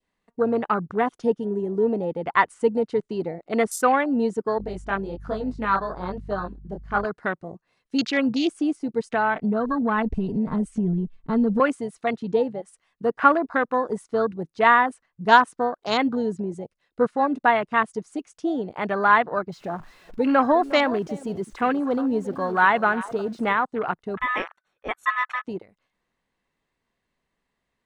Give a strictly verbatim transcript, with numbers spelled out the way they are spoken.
Women are breathtakingly illuminated at Signature Theater in a soaring musical based on the acclaimed novel and film, The Color Purple, featuring D C superstar Nova Y. Payton as Celie and the voices Frenchie Davis. The Color Purple is filled with jazz, gospel, and blues music, performed by a cast of sixteen and a live orchestra. Bring the whole family to see this Tony-winning musical live on stage now through October eighth. It's Signature Theater.